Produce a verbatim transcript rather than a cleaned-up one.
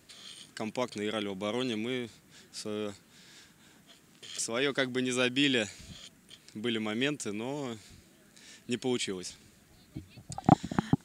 компактно играли в обороне. Мы свое как бы не забили. Были моменты, но не получилось.